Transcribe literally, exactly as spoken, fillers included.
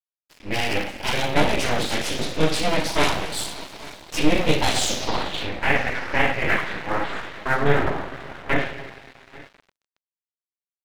negative. Having no jurisdictions routinely follows. Community-based support and open, open, open, or minimal.